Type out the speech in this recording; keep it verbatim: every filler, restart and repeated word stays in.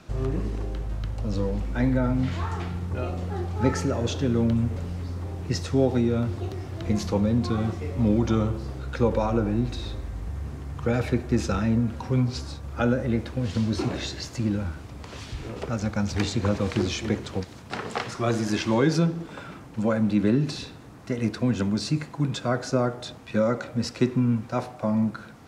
Also Eingang, Wechselausstellung, Historie, Instrumente, Mode, globale Welt, Graphic Design, Kunst, alle elektronischen Musikstile. Also ganz wichtig halt auch dieses Spektrum. Das ist quasi diese Schleuse, wo einem die Welt der elektronischen Musik guten Tag sagt. Björk, Miss Kitten, Daft Punk,